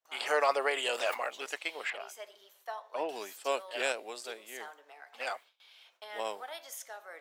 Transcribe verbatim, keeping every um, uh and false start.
He heard on the radio that Martin Luther King was shot. He said he felt like Holy he fuck, yeah, it was that year. Sound American. Yeah. And Whoa. What I discovered